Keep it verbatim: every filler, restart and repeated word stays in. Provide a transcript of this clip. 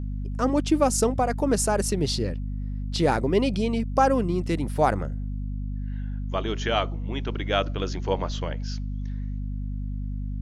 a motivação para começar a se mexer. Thiago Meneghini para o Uninter Informa. Valeu, Thiago. Muito obrigado pelas informações.